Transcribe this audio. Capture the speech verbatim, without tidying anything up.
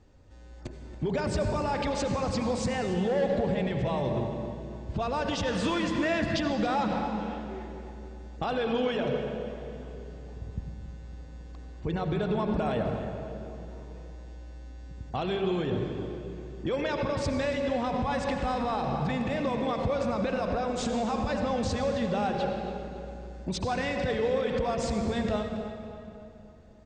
No lugar de eu falar aqui, você fala assim: você é louco, Renivaldo. Falar de Jesus neste lugar, aleluia. Foi na beira de uma praia, aleluia. Eu me aproximei de um rapaz que estava vendendo alguma coisa na beira da praia. Um, um rapaz não, um senhor de idade, uns quarenta e oito a cinquenta anos.